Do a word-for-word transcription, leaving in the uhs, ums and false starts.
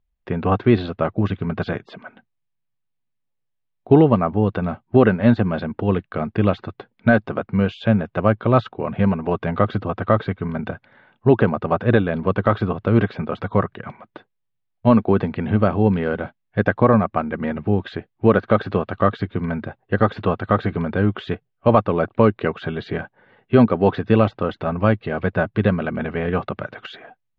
tuhatviisisataakuusikymmentäseitsemän. Kuluvana vuotena vuoden ensimmäisen puolikkaan tilastot näyttävät myös sen, että vaikka lasku on hieman vuoteen kaksituhattakaksikymmentä, lukemat ovat edelleen vuotta kaksituhattayhdeksäntoista korkeammat. On kuitenkin hyvä huomioida, että koronapandemian vuoksi vuodet kaksituhattakaksikymmentä ja kaksituhattakaksikymmentäyksi ovat olleet poikkeuksellisia, jonka vuoksi tilastoista on vaikea vetää pidemmälle meneviä johtopäätöksiä.